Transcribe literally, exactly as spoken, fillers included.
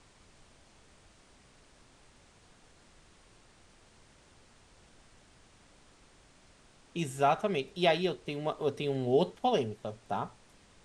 Exatamente. E aí eu tenho uma, eu tenho um outro polêmica, tá?